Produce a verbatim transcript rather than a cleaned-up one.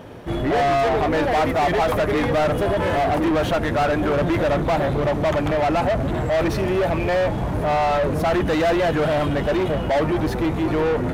हमें इस बात का आभास था कि इस बार अतिवर्षा के कारण जो रबी का रकबा है वो रकबा बनने वाला है और इसीलिए हमने आ, सारी तैयारियां जो है हमने करी है। बावजूद इसके कि जो